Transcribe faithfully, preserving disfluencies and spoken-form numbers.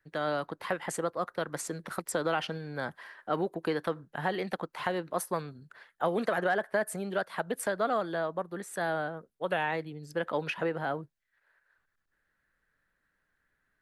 انت كنت حابب حاسبات اكتر، بس انت دخلت صيدله عشان ابوك وكده. طب هل انت كنت حابب اصلا، او انت بعد بقالك ثلاث سنين دلوقتي حبيت صيدله، ولا برضو لسه وضع عادي بالنسبه لك او مش حاببها قوي؟